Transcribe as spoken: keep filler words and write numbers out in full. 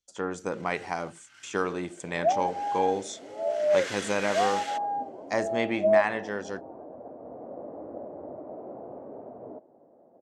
investors that might have purely financial goals? Like, has that ever, as maybe managers or